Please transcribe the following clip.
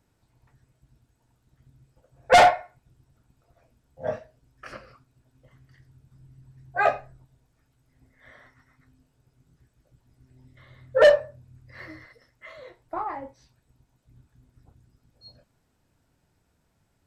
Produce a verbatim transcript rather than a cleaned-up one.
Patrz.